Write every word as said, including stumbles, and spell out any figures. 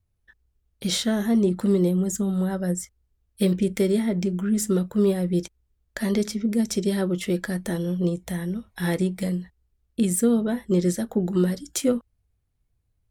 Eshaaha niikumi n'emwe z'omumwabazi, empeta eri aha degrees makumi abiri kandi ekibiga kiri aha bucweka ataano n'itaano ahari igana. Izooba niriza kuguma rityo.